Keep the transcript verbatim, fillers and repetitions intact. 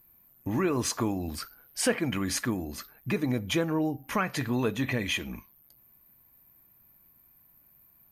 Real schools, secondary schools, giving a general, practical education.